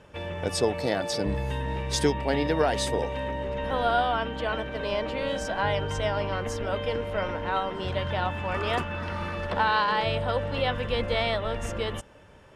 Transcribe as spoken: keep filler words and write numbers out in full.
That's all counts, and still plenty to race for. Hello, I'm Jonathan Andrews. I am sailing on Smokin' from Alameda, California. Uh, I hope we have a good day. It looks good.